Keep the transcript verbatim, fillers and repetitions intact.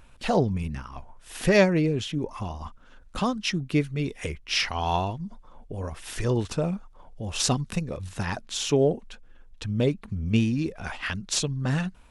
Tell me now, fairy as you are, can't you give me a charm or a philter or something of that sort to make me a handsome man?"